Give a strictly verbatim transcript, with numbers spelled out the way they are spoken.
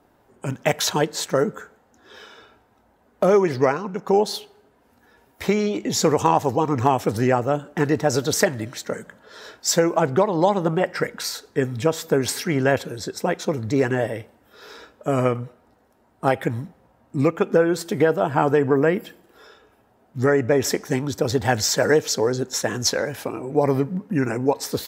an X-height stroke. O is round, of course. P is sort of half of one and half of the other, and it has a descending stroke. So I've got a lot of the metrics in just those three letters. It's like sort of D N A. Um, I can look at those together, how they relate. Very basic things. Does it have serifs or is it sans serif? What are the, you know, what's the